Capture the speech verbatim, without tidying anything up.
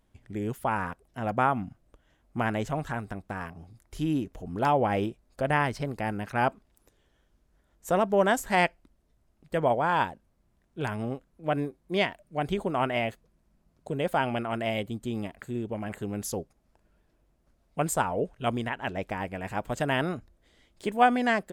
หรือฝากอัลบั้มมาในช่องทางต่างๆที่ผมเล่าไว้ก็ได้เช่นกันนะครับสำหรับโบนัสแท็กจะบอกว่าหลังวันเนี่ยวันที่คุณออนแอร์คุณได้ฟังมันออนแอร์จริงๆอ่ะคือประมาณคืนวันศุกร์วันเสาร์เรามีนัดอัดรายการกันแล้วครับเพราะฉะนั้นคิดว่าไม่น่า